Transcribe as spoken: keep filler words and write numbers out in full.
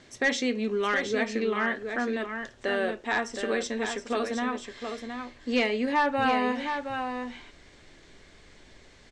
Especially if you learn, you actually learn from the, the past situations that you're closing out. Yeah, you have a, yeah, you have a